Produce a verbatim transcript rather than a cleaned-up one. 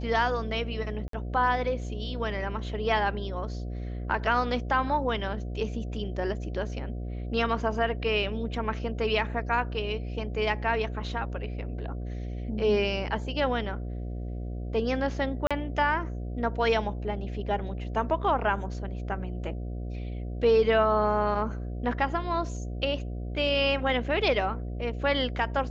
ciudad donde viven nuestros padres y, bueno, la mayoría de amigos. Acá donde estamos, bueno, es, es distinta la situación. Ni vamos a hacer que mucha más gente viaje acá que gente de acá viaja allá, por ejemplo. Mm. Eh, así que, bueno, teniendo eso en cuenta, no podíamos planificar mucho. Tampoco ahorramos, honestamente. Pero nos casamos este, bueno, en febrero. Eh, fue el catorce